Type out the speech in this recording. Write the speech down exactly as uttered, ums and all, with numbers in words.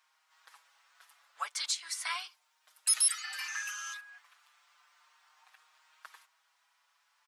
What did you say?